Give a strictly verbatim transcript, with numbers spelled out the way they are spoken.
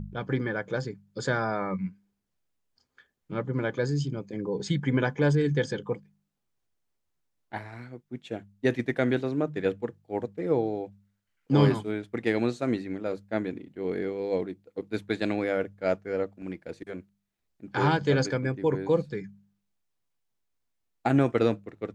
La primera clase, o sea, no la primera clase, sino tengo, sí, primera clase del tercer corte. Ah, pucha. ¿Y a ti te cambian las materias por corte o, o No, no, eso es? Porque digamos a mí sí me las cambian y yo veo ahorita, después ya no voy a ver cátedra comunicación. ah, Entonces te tal las vez cambian contigo por es... corte. Ah, no, perdón, por corte.